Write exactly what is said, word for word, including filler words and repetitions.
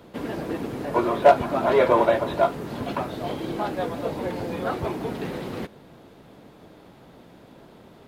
ご乗車ありがとうございました。